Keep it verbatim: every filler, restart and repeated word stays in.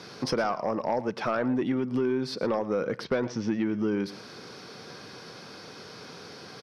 it out on all the time that you would lose and all the expenses that you would lose.